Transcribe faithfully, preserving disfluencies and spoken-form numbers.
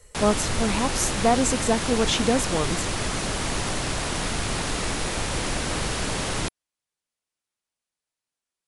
But perhaps that is exactly what she does want.